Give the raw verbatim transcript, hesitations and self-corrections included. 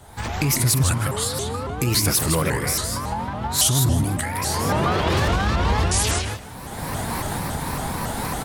Estas manos, estas flores, son únicas.